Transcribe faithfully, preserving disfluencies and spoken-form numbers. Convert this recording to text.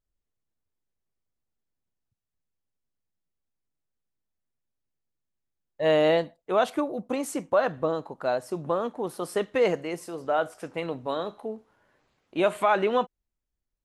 É, eu acho que o, o principal é banco, cara. Se o banco, se você perdesse os dados que você tem no banco, ia falir uma.